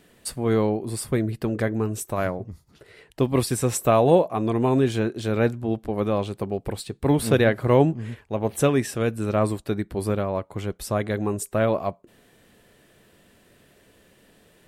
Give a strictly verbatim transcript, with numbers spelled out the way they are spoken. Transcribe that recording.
svojou, so svojím hitom Gangnam Style. To proste sa stalo a normálne, že, že Red Bull povedal, že to bol proste prúser mm-hmm. jak hrom, mm-hmm. lebo celý svet zrazu vtedy pozeral akože Psy Gangnam Style a